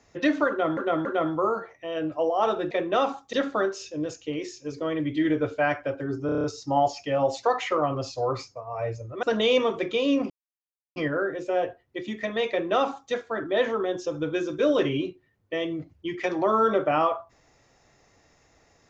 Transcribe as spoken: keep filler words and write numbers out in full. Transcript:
different number, number, number, and a lot of the enough difference in this case is going to be due to the fact that there's the small scale structure on the source, the eyes and the, the name of the game here is that if you can make enough different measurements of the visibility, then you can learn about